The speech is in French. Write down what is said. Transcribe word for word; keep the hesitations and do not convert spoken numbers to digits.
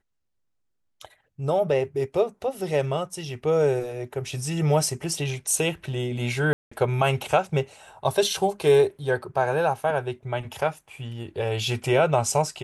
Non, ben, ben pas, pas vraiment, tu sais, j'ai pas, euh, comme je t'ai dit, moi, c'est plus les jeux de tir puis les, les jeux comme Minecraft, mais en fait, je trouve qu'il y a un parallèle à faire avec Minecraft puis euh, G T A dans le sens que